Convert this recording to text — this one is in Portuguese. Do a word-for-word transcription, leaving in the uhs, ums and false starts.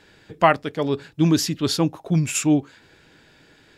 parte daquela, de uma situação que começou